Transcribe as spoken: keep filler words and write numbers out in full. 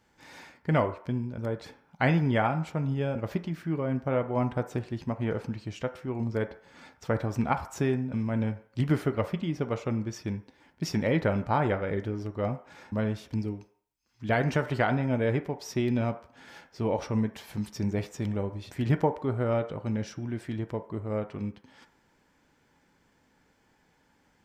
Genau, ich bin seit einigen Jahren schon hier Graffiti-Führer in Paderborn. Tatsächlich mache hier öffentliche Stadtführung seit zweitausendachtzehn. Meine Liebe für Graffiti ist aber schon ein bisschen, bisschen älter, ein paar Jahre älter sogar, weil ich bin so leidenschaftlicher Anhänger der Hip-Hop-Szene, habe so auch schon mit fünfzehn, sechzehn, glaube ich, viel Hip-Hop gehört, auch in der Schule viel Hip-Hop gehört und